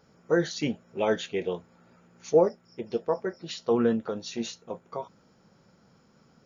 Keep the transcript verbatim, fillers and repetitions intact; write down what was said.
Or C. Large kettle. Fourth, if the property stolen consists of cock